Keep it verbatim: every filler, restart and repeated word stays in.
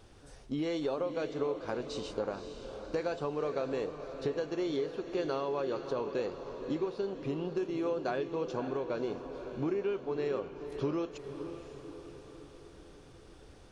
이에 여러 가지로 가르치시더라. 때가 저물어가매 제자들이 예수께 나와 여짜오되 이곳은 빈들이요 날도 저물어가니 무리를 보내어 두루